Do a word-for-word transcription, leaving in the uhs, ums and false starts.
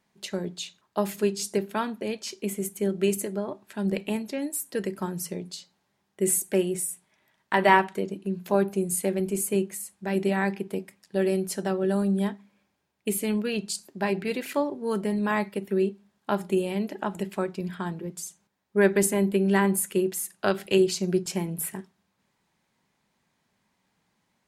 church, of which the frontage is still visible from the entrance to the concert. The space, adapted in fourteen seventy-six by the architect Lorenzo da Bologna, is enriched by beautiful wooden marquetry of the end of the fourteen hundreds, representing landscapes of ancient Vicenza.